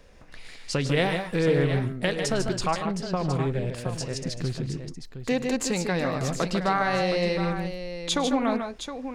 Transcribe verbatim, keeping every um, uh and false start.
Så ja, øh, alt taget i betragtning, så må det være et fantastisk griseliv. Det, det tænker jeg også. Og de var øh, to hundrede